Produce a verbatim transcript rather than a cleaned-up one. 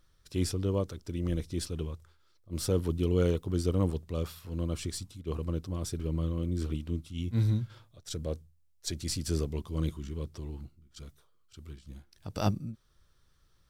chtějí sledovat a který mě nechtějí sledovat. Tam se odděluje jakoby zrno od plev, ono na všech sítích dohromady to má asi dva miliony zhlídnutí mm-hmm. a třeba tři tisíce zablokovaných uživatelů, bych řekl, přibližně. A, a